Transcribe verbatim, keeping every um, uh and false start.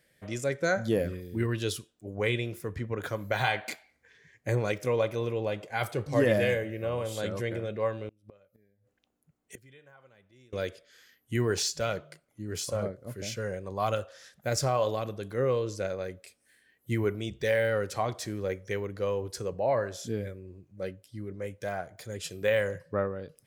These like that. Yeah. yeah. We were just waiting for people to come back and like throw like a little like after party yeah. there, you know, and like so, drink okay. in the dorm rooms. But if you didn't have an I D, like you were stuck. You were stuck oh, okay. for sure. And a lot of, that's how a lot of the girls that like you would meet there or talk to, like they would go to the bars yeah. and like you would make that connection there. Right, right.